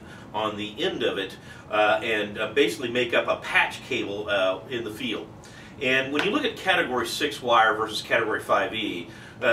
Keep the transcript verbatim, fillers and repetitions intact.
on the end of it uh, and uh, basically make up a patch cable uh, in the field. And when you look at category six wire versus category five E,